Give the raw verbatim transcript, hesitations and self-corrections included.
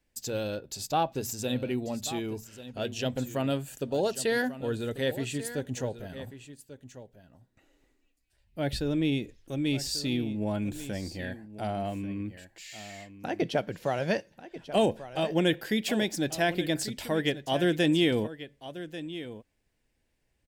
to to stop this. Does anybody uh, want to, anybody uh, jump want in front of the bullets here, or is it okay if he shoots the control panel? Okay if he shoots the control panel? Well, actually, let me let me actually, see let me, one let me thing see here. One um, thing here. Um, I could jump in front of it. I could jump oh, in front of uh, it. when a creature oh, makes an attack uh, against a target other than you, target other than you.